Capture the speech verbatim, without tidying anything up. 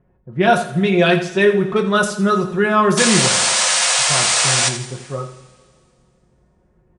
If you asked me, I'd say we couldn't last another three hours anyway. Todd Stanley with a shrug.